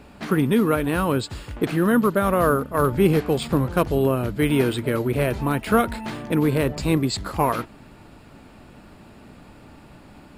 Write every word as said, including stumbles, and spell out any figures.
pretty new right now is, if you remember about our, our vehicles from a couple uh, videos ago, we had my truck and we had Tambi's car.